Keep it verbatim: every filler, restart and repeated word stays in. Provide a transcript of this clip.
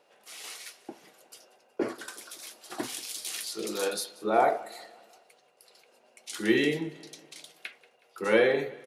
So there's black, green, gray,